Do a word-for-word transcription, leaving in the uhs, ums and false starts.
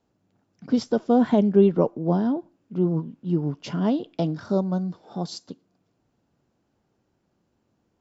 Christopher Henry Rothwell Leu Yew Chye and Herman Hochstadt